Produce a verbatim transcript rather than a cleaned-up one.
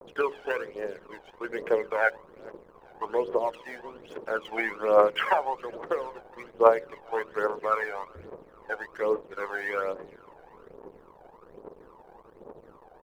still setting in. We've, we've been coming back for most off seasons as we've uh, traveled the world. It seems like to play for everybody on every coast and every uh,